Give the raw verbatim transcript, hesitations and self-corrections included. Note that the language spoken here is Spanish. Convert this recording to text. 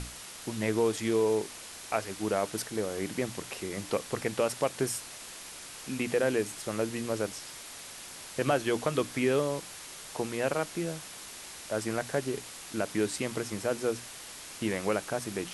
un negocio asegurado, pues que le va a ir bien, porque en, to- porque en todas partes literales son las mismas salsas. Es más, yo cuando pido comida rápida, así en la calle, la pido siempre sin salsas y vengo a la casa y le echo